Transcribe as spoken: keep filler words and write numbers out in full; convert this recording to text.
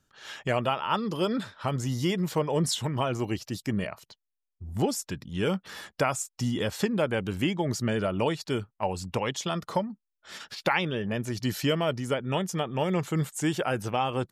Ja, und an anderen haben sie jeden von uns schon mal so richtig genervt. Wusstet ihr, dass die Erfinder der Bewegungsmelder Leuchte aus Deutschland kommen? Steinl nennt sich die Firma, die seit neunzehnhundertneunundfünfzig als wahre